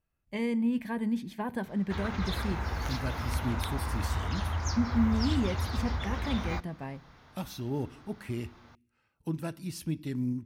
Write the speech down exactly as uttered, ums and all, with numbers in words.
Äh, nee, gerade nicht. Ich warte auf eine bedeutende Fee. Und was ist mit fünfzig Cent? Nee, jetzt. Ich habe gar kein Geld dabei. Ach so, okay. Und was ist mit dem